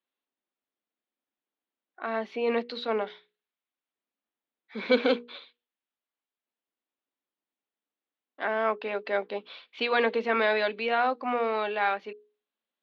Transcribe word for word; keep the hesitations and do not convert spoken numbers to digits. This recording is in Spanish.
Ah, sí, no es tu zona. Ah, okey, okey, okey. Sí, bueno, que se me había olvidado como la